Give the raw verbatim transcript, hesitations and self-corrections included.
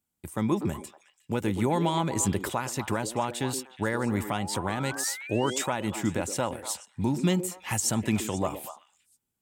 For movement. Whether your mom is into classic dress watches, rare and refined ceramics, or tried and true bestsellers, Movement has something she'll love.